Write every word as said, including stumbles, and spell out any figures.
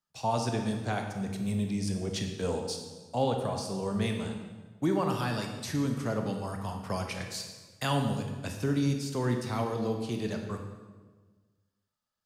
positive impact in the communities in which it builds, all across the Lower Mainland. We want to highlight two incredible Marcom projects. Elmwood, a thirty-eight story tower located at Brook